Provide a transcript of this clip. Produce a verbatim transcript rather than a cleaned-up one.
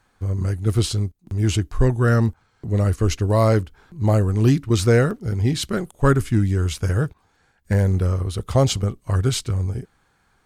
a magnificent music program. When I first arrived, Myron Leet was there, and he spent quite a few years there, and uh, was a consummate artist on the